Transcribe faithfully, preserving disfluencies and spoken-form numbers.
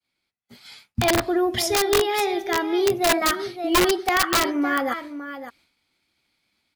El grup seguia el camí de la lluita armada.